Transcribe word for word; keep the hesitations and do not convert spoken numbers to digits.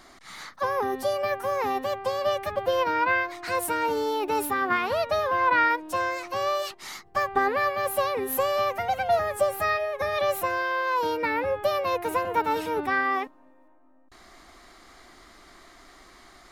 大きな声で照れかけてらら、はしゃいで騒いで笑っちゃえ。パパママ先生グミグミおじさんうるさいなんてね、火山が大噴火。